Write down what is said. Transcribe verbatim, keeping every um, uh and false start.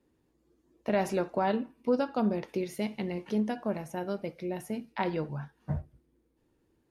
Tras lo cual pudo convertirse en el quinto acorazado de clase "Iowa".